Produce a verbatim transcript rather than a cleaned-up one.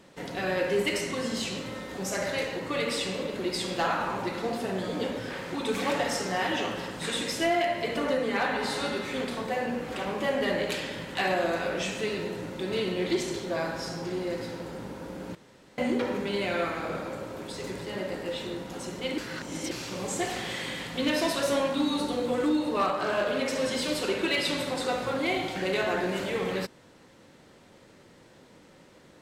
Euh, des expositions consacrées aux collections, des collections d'art, hein, des grandes familles ou de grands personnages. Ce succès est indéniable, et ce depuis une trentaine, une quarantaine d'années. Euh, je vais vous donner une liste qui va sembler être... mais euh, je sais que Pierre est attaché à cette liste. mille neuf cent soixante-douze, donc on l'ouvre euh, une exposition sur les collections de François Ier, qui d'ailleurs a donné lieu en mille neuf cent